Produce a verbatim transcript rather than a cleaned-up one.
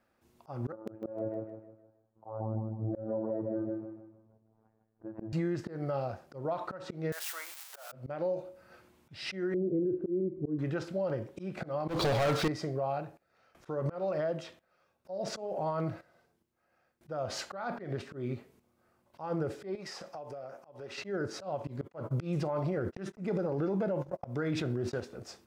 on it's used in uh, the rock crushing industry, the metal shearing industry, where you just want an economical hard-facing rod for a metal edge. Also on the scrap industry, on the face of the, of the shear itself, you could put beads on here just to give it a little bit of abrasion resistance.